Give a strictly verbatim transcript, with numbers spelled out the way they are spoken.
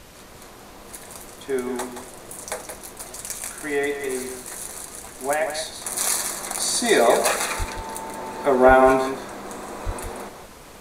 to create a wax seal around